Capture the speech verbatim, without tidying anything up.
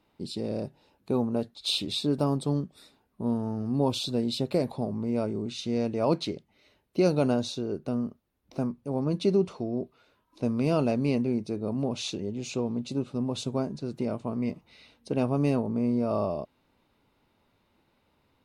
一些给我们的启示当中，嗯，末世的一些概况，我们要有一些了解。第二个呢是等等我们基督徒怎么样来面对这个末世，也就是说我们基督徒的末世观，这是第二方面。这两方面我们要